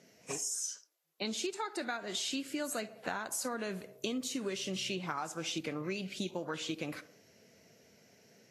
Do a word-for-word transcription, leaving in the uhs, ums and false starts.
And she talked about that she feels like that sort of intuition she has where she can read people, where she can